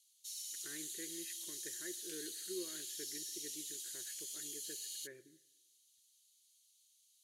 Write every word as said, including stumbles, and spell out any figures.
Rein technisch konnte Heizöl früher als vergünstiger Dieselkraftstoff eingesetzt werden.